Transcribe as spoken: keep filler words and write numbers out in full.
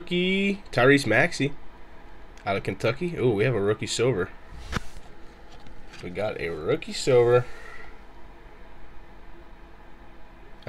Rookie Tyrese Maxey out of Kentucky. Oh, we have a rookie silver. We got a rookie silver.